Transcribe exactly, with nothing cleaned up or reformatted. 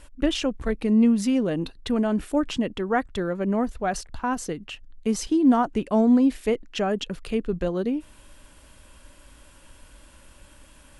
Bishopbrooke in New Zealand to an unfortunate director of a Northwest Passage. Is he not the only fit judge of capability?